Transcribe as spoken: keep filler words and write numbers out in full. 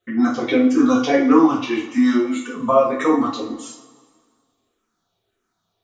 significant are the technologies used by the combatants.